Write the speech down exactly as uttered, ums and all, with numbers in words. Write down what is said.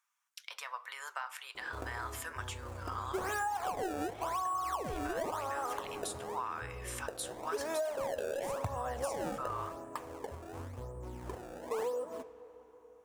at jeg var blevet, bare fordi der havde været femogtyve grader. Det var i hvert fald en stor øh, faktor, som stod i forhold til, hvor